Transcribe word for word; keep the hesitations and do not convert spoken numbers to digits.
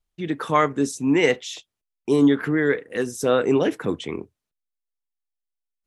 you to carve this niche in your career as uh, in life coaching?